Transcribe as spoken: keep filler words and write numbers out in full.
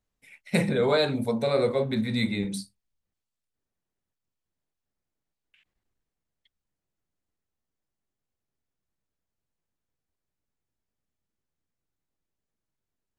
الهواية المفضلة لقلب الفيديو جيمز.